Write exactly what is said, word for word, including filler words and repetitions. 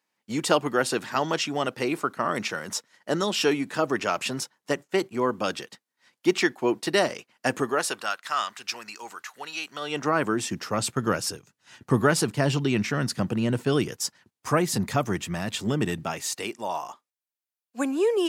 You tell Progressive how much you want to pay for car insurance, and they'll show you coverage options that fit your budget. Get your quote today at Progressive dot com to join the over twenty-eight million drivers who trust Progressive. Progressive Casualty Insurance Company and Affiliates. Price and coverage match limited by state law. When you need